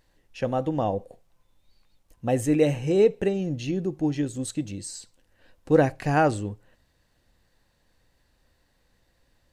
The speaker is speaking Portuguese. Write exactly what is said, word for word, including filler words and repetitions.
chamado Malco. Mas ele é repreendido por Jesus, que diz: por acaso